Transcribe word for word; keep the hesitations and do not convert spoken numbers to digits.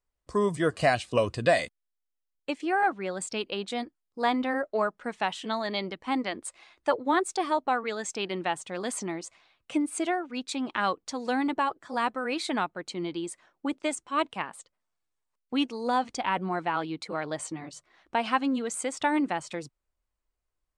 Prove your cash flow today. If you're a real estate agent, lender, or professional in independence that wants to help our real estate investor listeners, consider reaching out to learn about collaboration opportunities with this podcast. We'd love to add more value to our listeners by having you assist our investors